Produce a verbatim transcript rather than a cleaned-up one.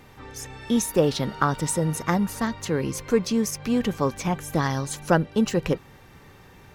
East Asian artisans and factories produce beautiful textiles from intricate